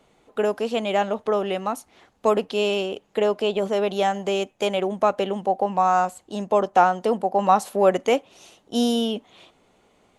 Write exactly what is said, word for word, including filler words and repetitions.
Creo que generan los problemas porque creo que ellos deberían de tener un papel un poco más importante, un poco más fuerte y